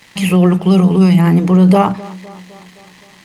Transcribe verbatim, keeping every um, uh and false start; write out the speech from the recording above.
zorluklar oluyor yani burada